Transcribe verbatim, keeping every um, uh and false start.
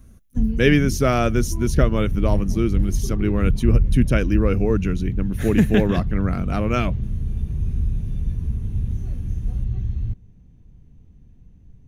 Maybe this uh, this this coming out if the Dolphins lose, I'm going to see somebody wearing a too too tight Leroy Hoare jersey, number forty-four, rocking around. I don't know.